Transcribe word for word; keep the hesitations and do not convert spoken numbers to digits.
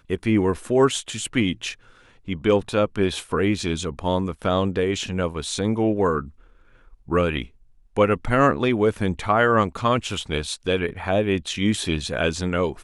If he were forced to speech, he built up his phrases upon the foundation of a single word, ruddy, but apparently with entire unconsciousness that it had its uses as an oath.